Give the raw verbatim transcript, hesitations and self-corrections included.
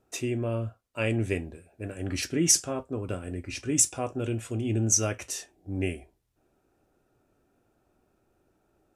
Thema Einwände. Wenn ein Gesprächspartner oder eine Gesprächspartnerin von Ihnen sagt, nee,